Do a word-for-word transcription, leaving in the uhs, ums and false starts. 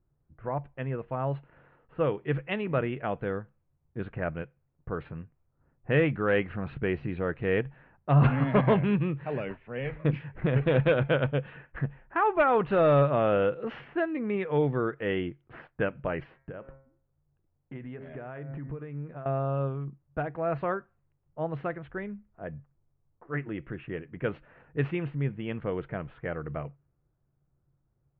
drop any of the files. So if anybody out there is a cabinet person, hey, Greg from Spacey's Arcade. Um, Hello, friend. How about uh, uh, sending me over a step-by-step idiot's yeah. guide to putting uh, backglass art on the second screen? I'd greatly appreciate it, because it seems to me that the info is kind of scattered about.